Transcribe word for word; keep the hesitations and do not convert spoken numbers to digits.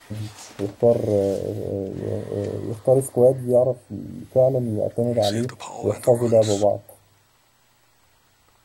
يختار يختار سكواد يعرف فعلا يعتمد عليه ويحفظوا لعب بعض.